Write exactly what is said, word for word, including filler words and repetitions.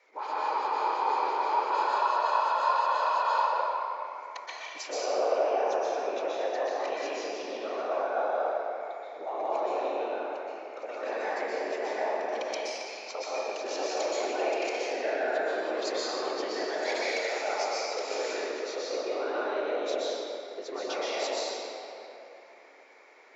It's my chance.